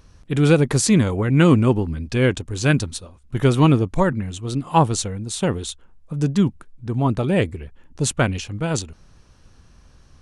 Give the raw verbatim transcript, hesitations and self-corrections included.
It was at a casino where no nobleman dared to present himself, because one of the partners was an officer in the service of the Duke de Montalegre, the Spanish ambassador.